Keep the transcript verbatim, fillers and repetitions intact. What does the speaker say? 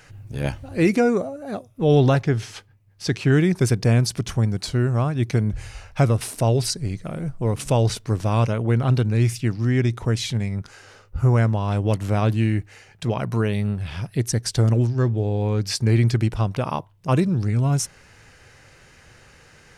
Yeah. Ego or lack of security, there's a dance between the two, right? You can have a false ego or a false bravado when underneath you're really questioning, who am I? What value do I bring? It's external rewards, needing to be pumped up. I didn't realize